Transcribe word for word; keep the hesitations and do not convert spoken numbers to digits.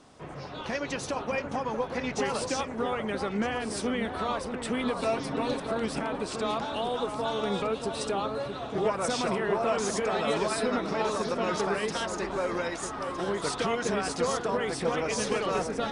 Cambridge have stopped Wayne Pommer. What can you tell us? Stop rowing. There's a man swimming across between the boats. Both crews had to stop. All the following boats have stopped. We've got someone here who thought it was a good idea to swim across in front of the race. Fantastic boat race. And we've stopped a historic race right in the middle. This is